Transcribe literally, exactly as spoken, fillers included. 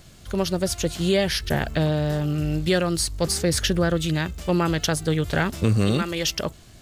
Można wesprzeć jeszcze, um, biorąc pod swoje skrzydła rodzinę, bo mamy czas do jutra mhm. i mamy jeszcze